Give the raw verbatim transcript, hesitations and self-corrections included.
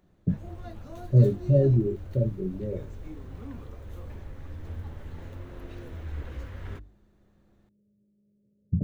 I tell you something more.